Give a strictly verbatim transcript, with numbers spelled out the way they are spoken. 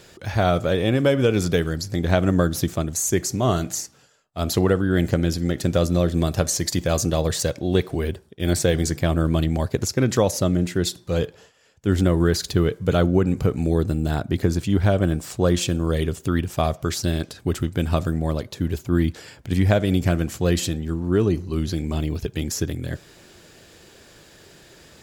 have, a, and maybe that is a Dave Ramsey thing, to have an emergency fund of six months. Um, so whatever your income is, if you make ten thousand dollars a month, have sixty thousand dollars set liquid in a savings account or a money market. That's going to draw some interest, but there's no risk to it. But I wouldn't put more than that, because if you have an inflation rate of three to five percent, which we've been hovering more like two to three, but if you have any kind of inflation, you're really losing money with it being sitting there.